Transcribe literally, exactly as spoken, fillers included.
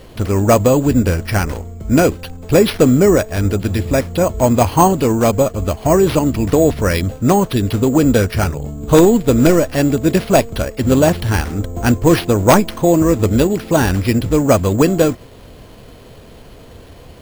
to the rubber window channel. Note: place the mirror end of the deflector on the harder rubber of the horizontal door frame, not into the window channel. Hold the mirror end of the deflector in the left hand and push the right corner of the milled flange into the rubber window